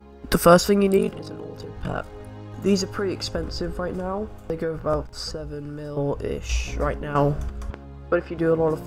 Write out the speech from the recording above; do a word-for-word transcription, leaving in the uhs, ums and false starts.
The first thing you need is an auto pet. These are pretty expensive right now. They go about seven mil ish right now. But if you do a lot of